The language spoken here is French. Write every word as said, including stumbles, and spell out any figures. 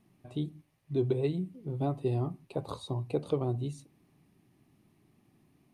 Athis de Beye, vingt et un, quatre cent quatre-vingt-dix,